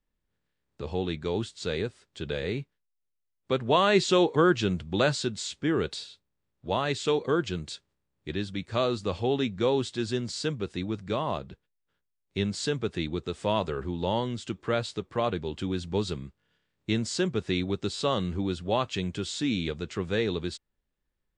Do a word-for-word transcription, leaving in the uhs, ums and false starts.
The Holy Ghost saith today, "But why so urgent, blessed Spirit? Why so urgent? It is because the Holy Ghost is in sympathy with God, in sympathy with the Father who longs to press the prodigal to his bosom, in sympathy with the Son who is watching to see of the travail of his